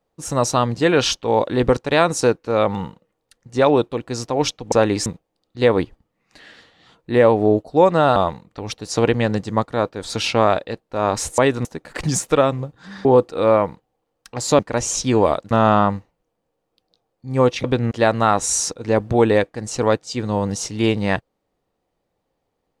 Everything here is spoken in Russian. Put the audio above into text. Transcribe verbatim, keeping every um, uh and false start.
на самом деле, что либертарианцы это делают только из-за того, чтобы залезть левый, левого уклона, потому что современные демократы в США это Байден, как ни странно. Вот, особенно красиво, на не очень для нас, для более консервативного населения.